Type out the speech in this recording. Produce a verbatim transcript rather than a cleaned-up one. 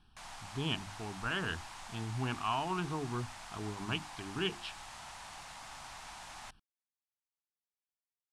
Then forbear, and when all is over, I will make thee rich.